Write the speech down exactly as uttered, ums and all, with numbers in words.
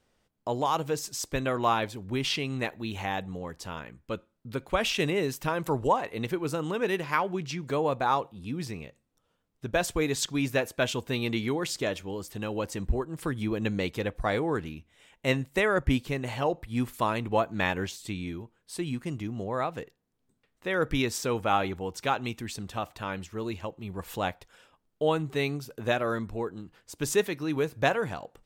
A lot of us spend our lives wishing that we had more time. But the question is, time for what? And if it was unlimited, how would you go about using it? The best way to squeeze that special thing into your schedule is to know what's important for you and to make it a priority. And therapy can help you find what matters to you so you can do more of it. Therapy is so valuable. It's gotten me through some tough times, really helped me reflect on things that are important, specifically with BetterHelp.